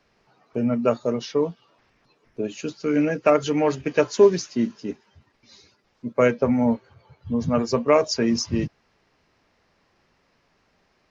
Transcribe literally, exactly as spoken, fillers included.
Это иногда хорошо. То есть чувство вины также может быть от совести идти. И поэтому нужно разобраться, если